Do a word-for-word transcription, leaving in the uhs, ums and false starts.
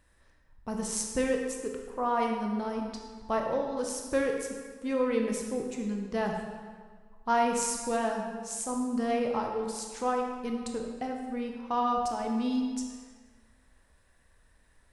By the spirits that cry in the night, by all the spirits of fury, misfortune, and death, I swear some day I will strike into every heart I meet.